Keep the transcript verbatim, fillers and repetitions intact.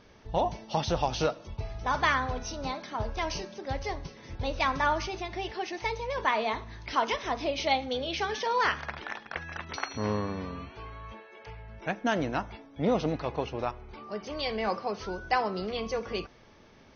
哦，好事好事。老板，我去年考了教师资格证，没想到税前可以扣除三千六百元，考证考退税，名利双收啊。嗯，哎，那你呢？你有什么可扣除的？我今年没有扣除，但我明年就可以。